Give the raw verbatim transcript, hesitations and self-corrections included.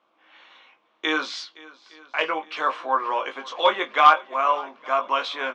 is, I don't care for it at all. If it's all you got, well, God bless you.